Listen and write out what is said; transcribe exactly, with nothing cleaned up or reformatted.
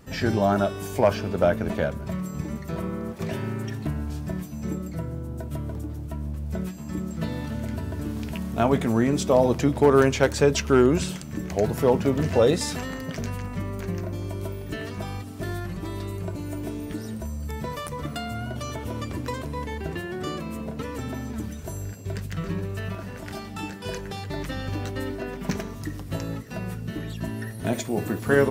Should line up flush with the back of the cabinet. Now we can reinstall the two quarter inch hex head screws, hold the fill tube in place. Next we'll prepare